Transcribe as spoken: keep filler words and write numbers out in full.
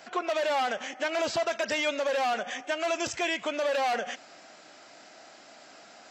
ാണ് ഞങ്ങൾ സദഖ ചെയ്യുന്നവരാണ്, ഞങ്ങൾ നിസ്കരിക്കുന്നവരാണ്.